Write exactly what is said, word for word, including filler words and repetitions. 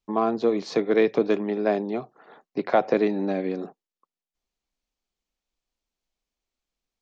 romanzo Il segreto del millennio di Catherine Neville.